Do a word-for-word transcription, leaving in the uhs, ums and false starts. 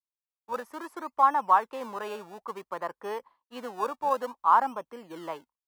ஒரு சுறுசுறுப்பான வாழ்க்கை முறையை ஊக்குவிப்பதற்கு இது ஒருபோதும் ஆரம்பத்தில் இல்லை.